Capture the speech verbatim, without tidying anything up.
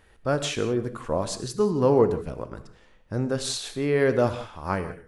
But surely the cross is the lower development, and the sphere the higher.